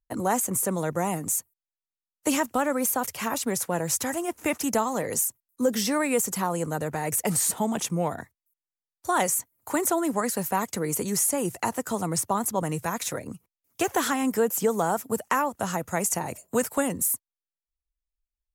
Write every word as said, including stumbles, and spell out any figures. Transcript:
and less than similar brands. They have buttery soft cashmere sweaters starting at fifty dollars, luxurious Italian leather bags, and so much more. Plus, Quince only works with factories that use safe, ethical, and responsible manufacturing. Get the high-end goods you'll love without the high price tag with Quince.